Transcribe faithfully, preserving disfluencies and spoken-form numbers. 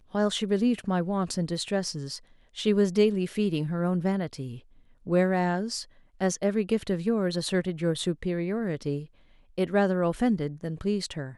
While she relieved my wants and distresses, she was daily feeding her own vanity, whereas, as every gift of yours asserted your superiority, it rather offended than pleased her.